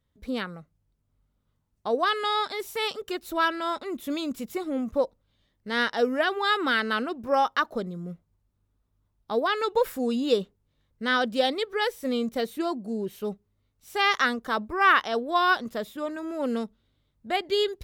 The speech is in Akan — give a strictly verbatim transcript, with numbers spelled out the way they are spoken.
piano. Ɔwa no nse nketewa no ntumi ntete ho mpo, na awura mu ama n'ano borɔ akɔ ne mu. Ɔwa no bo fuw yie, na ɔde anibere sene ntasuo guu so, sɛ anka borɔ a ɛwɔ ntasuo no mu no bɛdi